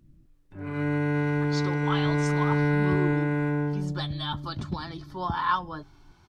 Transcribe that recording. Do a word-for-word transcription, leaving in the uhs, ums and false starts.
Mister Wild Sloth, moo. He's been there for twenty-four hours.